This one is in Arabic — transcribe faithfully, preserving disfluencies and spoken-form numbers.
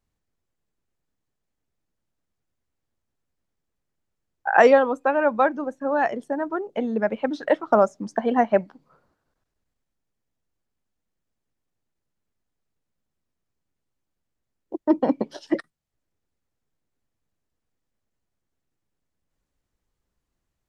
ايوه انا مستغرب برضو، بس هو السينابون اللي ما بيحبش القرفه خلاص مستحيل هيحبه.